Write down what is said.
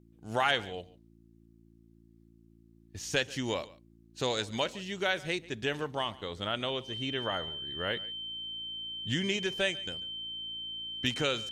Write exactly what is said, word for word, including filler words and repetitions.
rival set you up. So as much as you guys hate the Denver Broncos, and I know it's a heated rivalry, right? You need to thank them because